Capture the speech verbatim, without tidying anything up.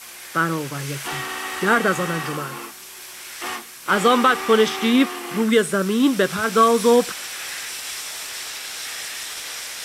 برابر یکی نرد از آن انجمن. از آن بعد کنشگیر روی زمین بپرداز و